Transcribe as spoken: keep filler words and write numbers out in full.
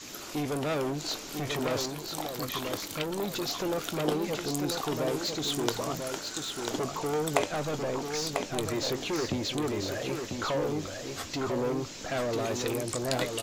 Even those which amassed only just enough money at the municipal banks to swear by would call the other banks, where their securities really lay, cold, deadening, paralysing and black.